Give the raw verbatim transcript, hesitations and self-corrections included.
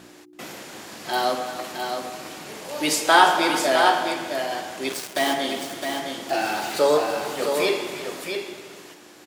Uh, uh, we start with, we start with, uh, with Spanish. Spanish. Uh, so, uh, your feet, your feet.